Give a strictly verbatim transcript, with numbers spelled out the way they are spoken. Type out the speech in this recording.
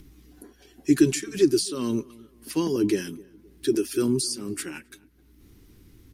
He contributed the song "Fall Again" to the film's soundtrack.